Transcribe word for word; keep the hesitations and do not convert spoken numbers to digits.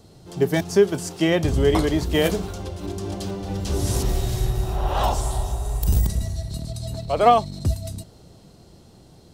Defensive, it's scared, it's very, very scared. Padrão!